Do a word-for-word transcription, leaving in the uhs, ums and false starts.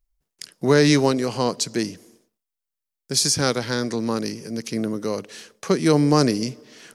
where you want your heart to be. This is how to handle money in the kingdom of God. Put your money